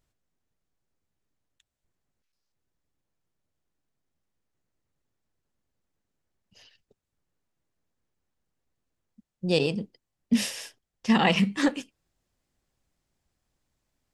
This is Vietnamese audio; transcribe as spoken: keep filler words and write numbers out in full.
Vậy trời ơi.